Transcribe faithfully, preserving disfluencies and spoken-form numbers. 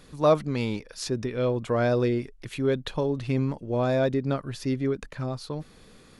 "Loved me," said the Earl dryly, "if you had told him why I did not receive you at the castle."